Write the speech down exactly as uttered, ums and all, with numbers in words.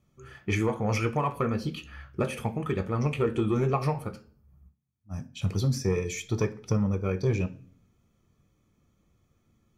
et je vais voir comment je réponds à leur problématique. Là, tu te rends compte qu'il y a plein de gens qui veulent te donner de l'argent, en fait. Ouais, j'ai l'impression que c'est... Je suis totalement d'accord avec toi. J'ai...